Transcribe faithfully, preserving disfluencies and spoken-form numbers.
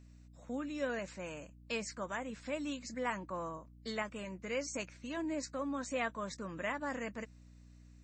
Julio F. Escobar y Félix Blanco, la que en tres secciones como se acostumbraba representar